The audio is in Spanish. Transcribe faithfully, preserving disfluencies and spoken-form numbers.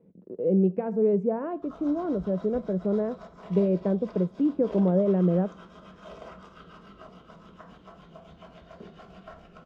en mi caso yo decía, ay, qué chingón, o sea, si una persona de tanto prestigio como Adela me da